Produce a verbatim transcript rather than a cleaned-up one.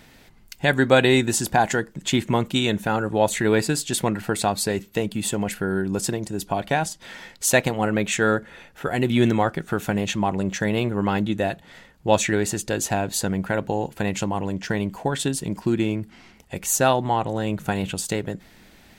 Hey everybody, this is Patrick, the Chief Monkey and founder of Wall Street Oasis. Just wanted to first off say thank you so much for listening to this podcast. Second, wanted to make sure for any of you in the market for financial modeling training, remind you that Wall Street Oasis does have some incredible financial modeling training courses, including Excel modeling, financial statement,